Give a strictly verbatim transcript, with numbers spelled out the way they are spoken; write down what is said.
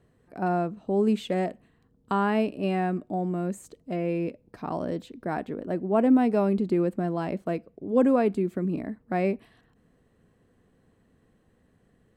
of holy shit, I am almost a college graduate. Like, what am I going to do with my life? Like, what do I do from here, right?